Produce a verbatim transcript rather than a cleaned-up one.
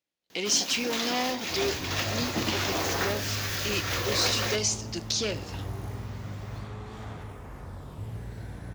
Elle est située au nord de Dnipropetrovsk et au sud-est de Kiev.